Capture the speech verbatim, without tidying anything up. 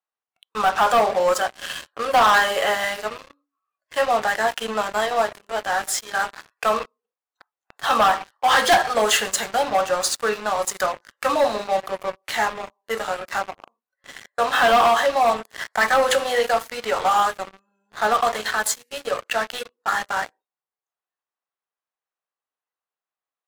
唔係拍得好好嘅啫。咁但係誒咁，希望大家見諒啦，因為點都係第一次啦。咁同埋我係一路全程都係望住個 screen 啦，我知道。咁我冇望過個 cam 咯，呢度係個 cam。咁係咯，我希望大家會中意呢個 video 啦。咁係咯，我哋下次 video 再見，拜拜。